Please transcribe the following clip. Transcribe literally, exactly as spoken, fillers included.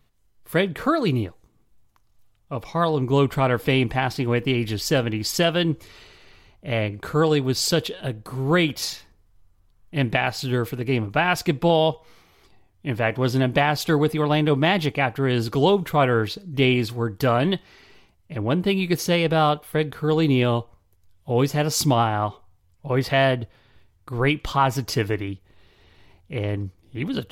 Fred Curly Neal of Harlem Globetrotter fame, passing away at the age of seventy-seven. And Curly was such a great ambassador for the game of basketball. In fact, was an ambassador with the Orlando Magic after his Globetrotters days were done. And one thing you could say about Fred Curly Neal, always had a smile, always had great positivity. And he was a